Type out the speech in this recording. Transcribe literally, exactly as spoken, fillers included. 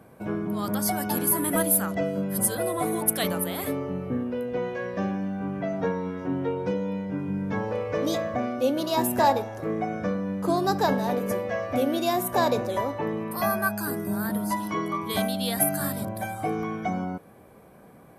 私は霧雨マリサ、普通の魔法使いだぜ。に、レミリア・スカーレット。コーマ館の主、レミリア・スカーレットよ。コーマ館の主、レミリア・スカーレットよ。